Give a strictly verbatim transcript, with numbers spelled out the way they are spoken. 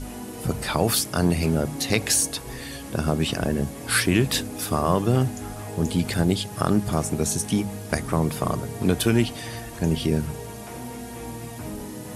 Verkaufsanhänger Text. Da habe ich eine Schildfarbe und die kann ich anpassen. Das ist die Background-Farbe. Und natürlich kann ich hier